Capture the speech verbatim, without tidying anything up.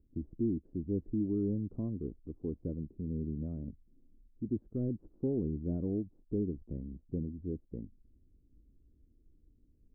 He speaks as if he were in Congress before seventeen eighty-nine. He describes fully that old state of things then existing.